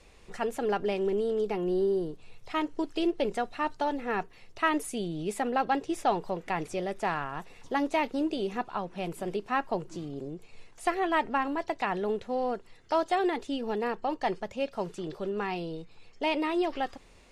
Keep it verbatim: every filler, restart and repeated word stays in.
คันสำหรับแรงมื้อนี้มีดังนี้ท่านปูตินเป็นเจ้าภาพต้อนรับท่านสีสำหรับวันที่สองของการเจรจาหลังจากยินดีรับเอาแผนสันติภาพของจีนสหรัฐวางมาตรการลงโทษต่อเจ้าหน้าที่หัวหน้าป้องกันประเทศของจีนคนใหม่และนายกรัฐ